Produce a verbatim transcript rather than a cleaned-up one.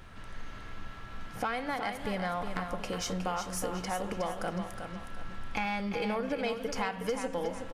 Find that F B M L application box that we titled Welcome, and in order to make the tab visible,